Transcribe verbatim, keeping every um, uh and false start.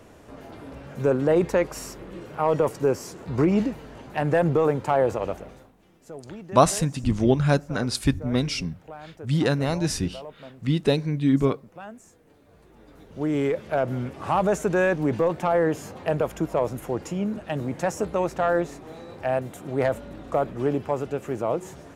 the latex out of this breed and then building tires out of that. Was sind die Gewohnheiten eines fitten Menschen? Wie ernähren die sich? Wie denken die über... We um, harvested it, we built tires end of two thousand fourteen and we tested those tires and we have got really positive results.